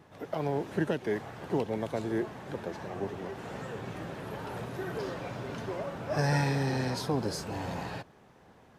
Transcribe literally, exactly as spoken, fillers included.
あの振り返って今日はどんな感じでだったんですかね、ゴルフは。えー、そうですね。